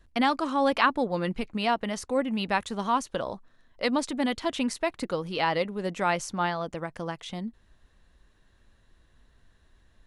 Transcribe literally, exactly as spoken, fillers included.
An alcoholic apple woman picked me up and escorted me back to the hospital. It must have been a touching spectacle, he added, with a dry smile at the recollection.